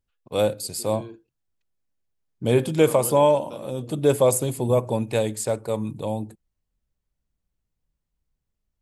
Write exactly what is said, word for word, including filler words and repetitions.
Ouais, c'est ça. Euh, Mais de toutes les ah ouais, façons, euh, de d'accord. toutes les façons, il faudra compter avec ça comme donc.